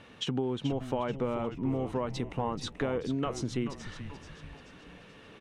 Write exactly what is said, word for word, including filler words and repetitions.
vegetables, more fibre, more variety of plants, go nuts and seeds.